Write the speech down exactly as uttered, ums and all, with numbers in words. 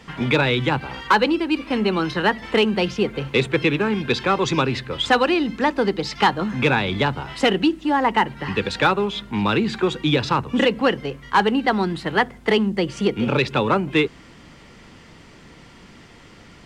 Graellada. Avenida Virgen de Montserrat treinta y siete. Especialidad en pescados y mariscos. Saboree el plato de pescado. Graellada. Servicio a la carta. De pescados, mariscos y asados. Recuerde, Avenida Montserrat treinta y siete. Restaurante